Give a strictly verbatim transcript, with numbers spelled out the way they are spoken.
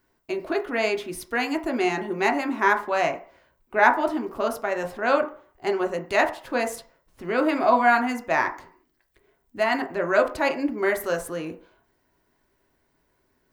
In quick rage, he sprang at the man who met him halfway, grappled him close by the throat, and with a deft twist, threw him over on his back. Then the rope tightened mercilessly.